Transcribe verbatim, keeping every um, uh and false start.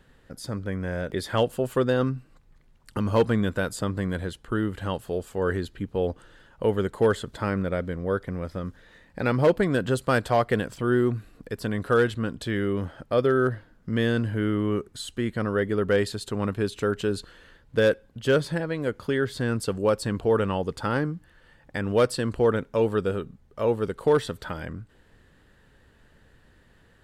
That's something that is helpful for them. I'm hoping that that's something that has proved helpful for his people over the course of time that I've been working with them. And I'm hoping that just by talking it through, it's an encouragement to other men who speak on a regular basis to one of his churches, that just having a clear sense of what's important all the time and what's important over the over the course of time